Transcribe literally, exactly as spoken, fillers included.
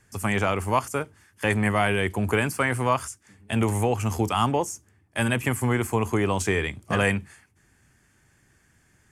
van je zouden verwachten. Geef meer waarde dan je concurrent van je verwacht. En doe vervolgens een goed aanbod. En dan heb je een formule voor een goede lancering. Ja. Alleen,